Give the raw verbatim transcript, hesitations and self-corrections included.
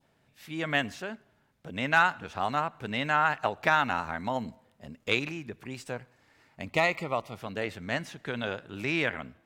Vier mensen, Peninna, dus Hanna, Peninna, Elkana, haar man en Eli, de priester. En kijken wat we van deze mensen kunnen leren